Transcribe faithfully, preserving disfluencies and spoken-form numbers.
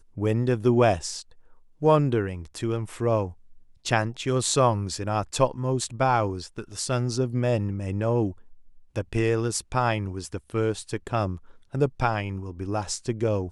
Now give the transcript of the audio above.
wind of the west, wandering to and fro, chant your songs in our topmost boughs, that the sons of men may know. The peerless pine was the first to come, and the pine will be last to go.